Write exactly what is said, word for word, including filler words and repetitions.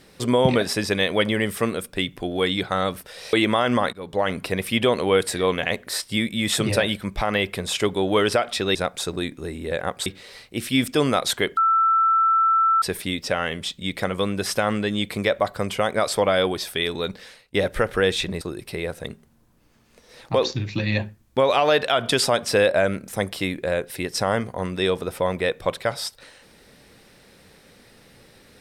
moments, yeah. isn't it, when you're in front of people where you have where your mind might go blank, and if you don't know where to go next, you you sometimes yeah. you can panic and struggle. Whereas actually, it's absolutely, yeah, absolutely. If you've done that script a few times, you kind of understand and you can get back on track. That's what I always feel, and yeah, preparation is absolutely key, I think. Well, absolutely, yeah. Well, Aled, I'd just like to um, thank you uh, for your time on the Over the Formgate podcast.